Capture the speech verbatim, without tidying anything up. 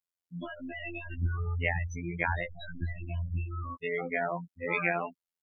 Yeah, I think you got it. There you go. There you go.